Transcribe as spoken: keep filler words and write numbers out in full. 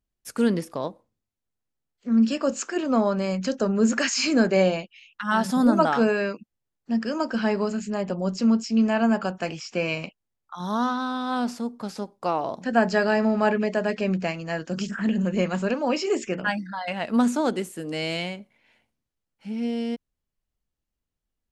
作るんですか？うん、結構作るのをね、ちょっと難しいので、ああー、そうあの、うなんだ。まく、なんかうまく配合させないともちもちにならなかったりして、ああ、そっかそっか。ただじゃがいもを丸めただけみたいになる時があるので、まあそれも美味しいですけどね。はいはいはい。まあそうですね。へえ。